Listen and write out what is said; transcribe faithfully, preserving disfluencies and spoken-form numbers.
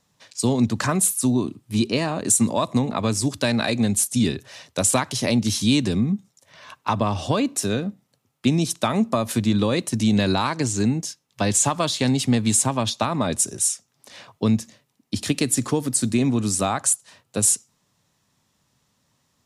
So, und du kannst so wie er, ist in Ordnung, aber such deinen eigenen Stil. Das sage ich eigentlich jedem. Aber heute bin ich dankbar für die Leute, die in der Lage sind, weil Savas ja nicht mehr wie Savas damals ist. Und ich kriege jetzt die Kurve zu dem, wo du sagst, dass